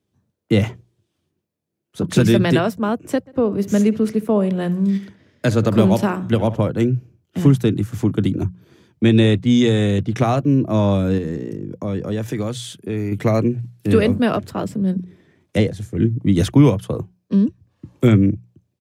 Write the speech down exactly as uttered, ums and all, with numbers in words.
Ja. Så, okay, så, det, så man det, er også meget tæt på, hvis man lige pludselig får en eller anden altså, der kommentar. blev råbt højt, ikke? Fuldstændig for fuld gardiner. Men øh, de, øh, de klarede den, og, øh, og, og jeg fik også øh, klaret den. Du endte med at optræde simpelthen? Ja, ja, selvfølgelig. Jeg skulle jo optræde. Mm. Øhm,